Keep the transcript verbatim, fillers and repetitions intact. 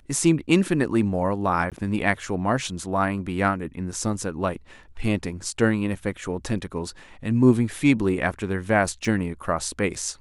It seemed infinitely more alive than the actual Martians lying beyond it in the sunset light, panting, stirring ineffectual tentacles, and moving feebly after their vast journey across space.